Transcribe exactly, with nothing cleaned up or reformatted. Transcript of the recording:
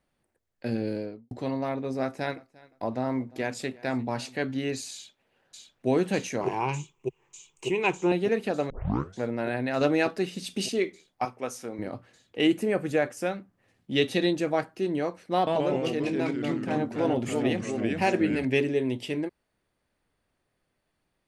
Ee, bu konularda zaten adam gerçekten başka bir boyut açıyor ya. Kimin aklına gelir ki adamın yaptıklarından? Yani adamın yaptığı hiçbir şey akla sığmıyor. Eğitim yapacaksın. Yeterince vaktin yok. Ne yapalım? Kendimden bin tane klon oluşturayım. Her birinin verilerini kendim